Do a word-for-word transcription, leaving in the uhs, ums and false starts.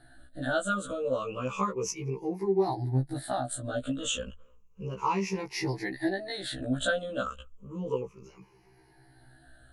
and as I was going along, my heart was even overwhelmed with the thoughts of my condition, and that I should have children, and a nation which I knew not, rule over them.